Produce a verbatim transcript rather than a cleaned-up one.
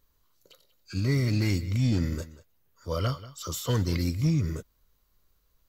Les légumes. Voilà, ce sont des légumes.